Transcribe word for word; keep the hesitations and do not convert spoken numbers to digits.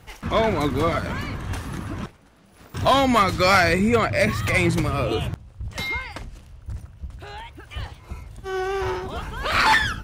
Oh my god. Oh my god, he on X Games mode.